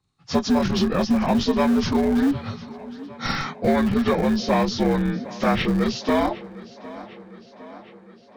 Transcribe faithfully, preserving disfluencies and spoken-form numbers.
So zum Beispiel sind erst nach Amsterdam geflogen und hinter uns saß so ein Fashionista.